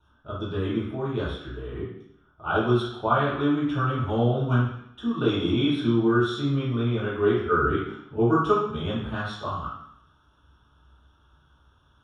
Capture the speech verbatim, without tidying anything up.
of the day before yesterday, I was quietly returning home when two ladies, who were seemingly in a great hurry, overtook me and passed on.